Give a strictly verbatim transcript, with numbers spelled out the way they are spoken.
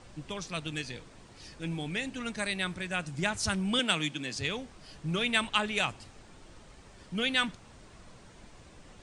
întors la Dumnezeu. În momentul în care ne-am predat viața în mâna lui Dumnezeu, noi ne-am aliat. Noi ne-am